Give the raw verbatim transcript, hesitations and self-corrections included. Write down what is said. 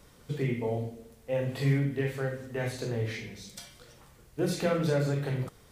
people and to different destinations. This comes as a conclusion